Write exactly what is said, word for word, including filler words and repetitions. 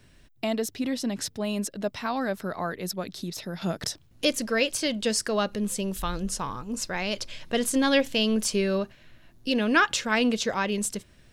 And as Peterson explains, the power of her art is what keeps her hooked. It's great to just go up and sing fun songs, right? But it's another thing to, you know, not try and get your audience to